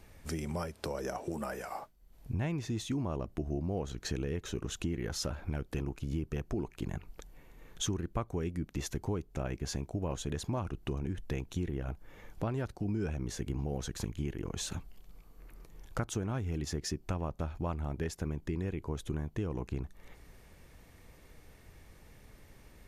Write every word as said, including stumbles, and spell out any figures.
vii maitoa ja hunajaa. Näin siis Jumala puhuu Moosekselle Exodus-kirjassa, näytteen luki J P Pulkkinen. Suuri pako Egyptistä koittaa, eikä sen kuvaus edes mahdu tuohon yhteen kirjaan, vaan jatkuu myöhemmissäkin Mooseksen kirjoissa. Katsoin aiheelliseksi tavata vanhaan testamenttiin erikoistuneen teologin